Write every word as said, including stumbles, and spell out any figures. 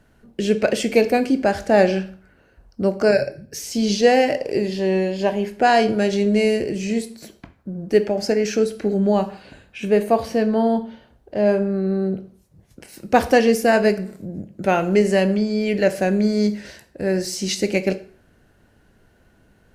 Je, pa- je suis quelqu'un qui partage. Donc, euh, si j'ai, je, j'arrive pas à imaginer juste dépenser les choses pour moi. Je vais forcément euh, f- partager ça avec enfin, mes amis, la famille. Euh, si je sais qu'il y a quelqu'un